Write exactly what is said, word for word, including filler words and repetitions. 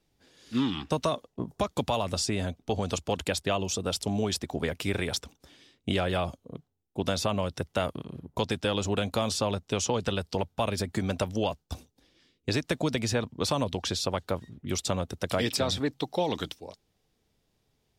Mm. Tota, pakko palata siihen, puhuin tuossa podcastin alussa tästä sun muistikuvia kirjasta. Ja, ja kuten sanoit, että kotiteollisuuden kanssa olette jo soitelleet tuolla parisenkymmentä vuotta. Ja sitten kuitenkin siellä sanotuksissa, vaikka just sanoit, että kaikki... Itse asiassa vittu kolmekymmentä vuotta.